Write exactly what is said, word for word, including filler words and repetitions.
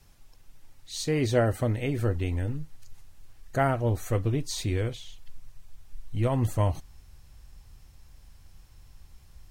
Cesar van Everdingen, Karel Fabritius, Jan van